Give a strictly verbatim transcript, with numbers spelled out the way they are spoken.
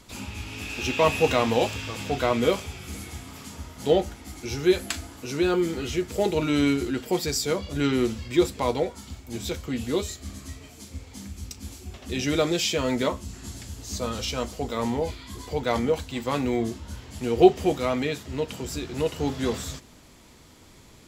j'ai pas un programmeur, un programmeur. Donc je vais, je vais, je vais prendre le, le processeur, le BIOS pardon, le circuit BIOS, et je vais l'amener chez un gars, un, chez un programmeur, programmeur qui va nous, nous reprogrammer notre, notre BIOS.